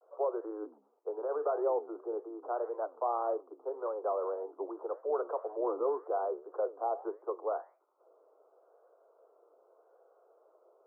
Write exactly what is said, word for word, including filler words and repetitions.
other dudes, and then everybody else is going to be kind of in that five to ten million dollar range, but we can afford a couple more of those guys because Patrick took less.